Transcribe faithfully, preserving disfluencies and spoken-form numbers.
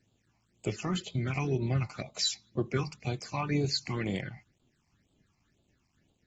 The first metal monocoques were built by Claudius Dornier.